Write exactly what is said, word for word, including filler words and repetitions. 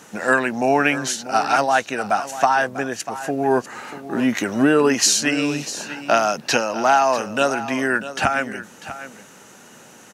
In the early mornings, uh, I like it about five minutes before, where you can really see uh, to allow another deer time to